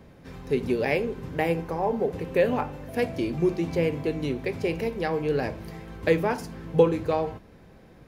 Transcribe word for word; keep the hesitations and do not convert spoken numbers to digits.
thì dự án đang có một cái kế hoạch phát triển multi-chain trên nhiều các chain khác nhau như là a vát, Polygon,